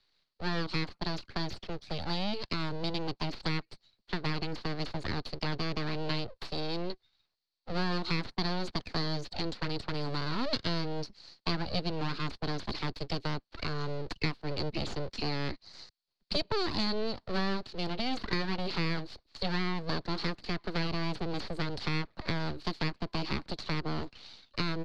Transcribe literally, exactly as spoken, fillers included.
were hospitals closed completely, um, meaning that they stopped providing services altogether. There were nineteen rural hospitals that closed in twenty twenty alone, and there were even more hospitals that had to give up um, offering inpatient care. People in rural communities already have fewer local healthcare providers, and this is on top of the fact that they have to travel um,